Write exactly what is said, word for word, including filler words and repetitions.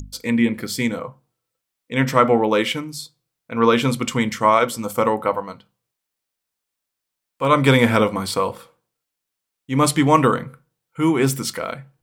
Indian casino, intertribal relations, and relations between tribes and the federal government. But I'm getting ahead of myself. You must be wondering, who is this guy?